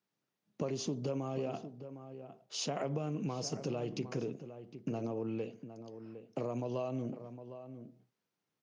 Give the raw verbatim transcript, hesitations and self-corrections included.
പരിശുദ്ധമായ ശഅബാൻ മാസത്തിലായിട്ടിക്കറ് ഞങ്ങളുള്ളെ റമളാനും റമളാനും